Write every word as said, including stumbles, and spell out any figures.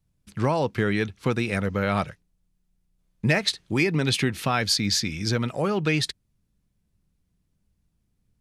withdrawal period for the antibiotic. Next, we administered five c c of an oil-based